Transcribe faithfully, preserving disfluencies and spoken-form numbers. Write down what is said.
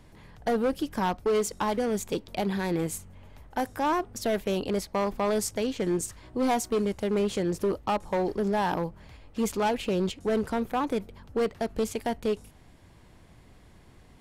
A bookie cup with idealistic and highness. A cop serving in a small police station who has been determined to uphold the law. His life changed when confronted with a psychotic